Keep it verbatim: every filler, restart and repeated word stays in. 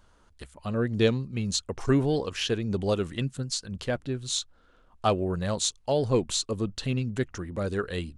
If honoring them means approval of shedding the blood of infants and captives, I will renounce all hopes of obtaining victory by their aid.